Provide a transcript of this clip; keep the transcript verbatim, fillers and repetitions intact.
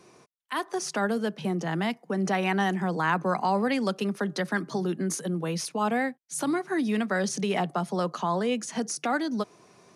At the start of the pandemic, when Diana and her lab were already looking for different pollutants in wastewater, some of her university at Buffalo colleagues had started looking